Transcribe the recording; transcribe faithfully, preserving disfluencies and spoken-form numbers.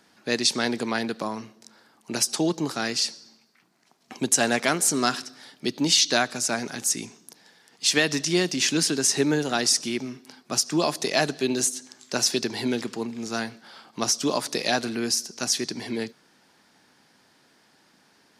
werde ich meine Gemeinde bauen. Und das Totenreich mit seiner ganzen Macht wird nicht stärker sein als sie. Ich werde dir die Schlüssel des Himmelreichs geben. Was du auf der Erde bindest, das wird im Himmel gebunden sein. Und was du auf der Erde löst, das wird im Himmel